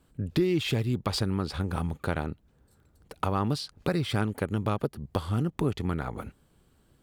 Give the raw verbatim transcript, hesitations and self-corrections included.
Day شہری بسن منٛز ہنگامہٕ کران تہٕ عوامس پریشان کرنہٕ باپت بہانہٕ پٲٹھۍ مناوان۔